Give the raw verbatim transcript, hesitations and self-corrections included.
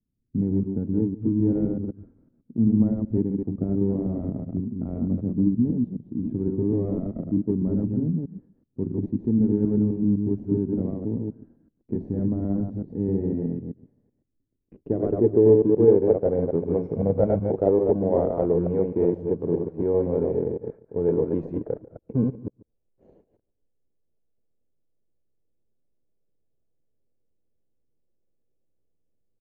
Me gustaría estudiar un máster enfocado a, a más a business y sobre todo a, a people management, porque sí que me veo en un puesto de trabajo que sea más, eh, que abarque todo tipo de departamentos, no, no tan enfocado como a, a lo mío que es de producción o de, o de logística.